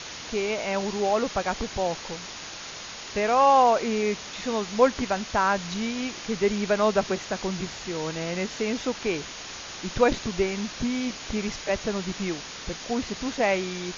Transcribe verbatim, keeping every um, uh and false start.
che è un ruolo pagato poco, però eh, ci sono molti vantaggi che derivano da questa condizione, nel senso che i tuoi studenti ti rispettano di più, per cui se tu sei